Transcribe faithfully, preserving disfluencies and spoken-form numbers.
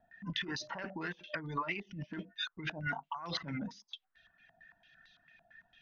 to establish a relationship with an alchemist.